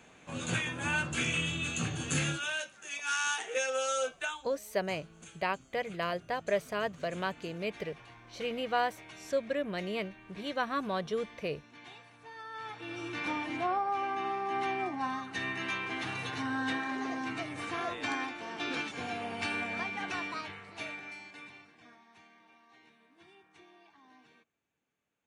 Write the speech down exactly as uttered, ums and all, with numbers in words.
उस समय डॉक्टर लालता प्रसाद वर्मा के मित्र श्रीनिवास सुब्रमणियन भी वहाँ मौजूद थे।